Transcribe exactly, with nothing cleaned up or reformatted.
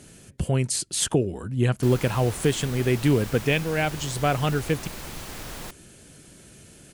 points scored. You have to look at how efficiently they do it. But Denver averages about one hundred fifty